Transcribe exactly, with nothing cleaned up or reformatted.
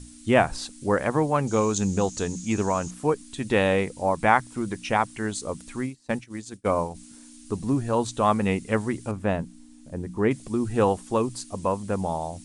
Yes, wherever one goes in Milton, either on foot today or back through the chapters of three centuries ago, the Blue Hills dominate every event, and the great Blue Hill floats above them all.